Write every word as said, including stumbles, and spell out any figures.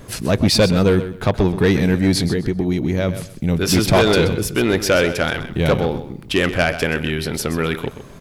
like we said, another couple of great interviews and great people we, we have, you know, this has been a, it's been an exciting time. Yeah. A couple jam-packed interviews and some really cool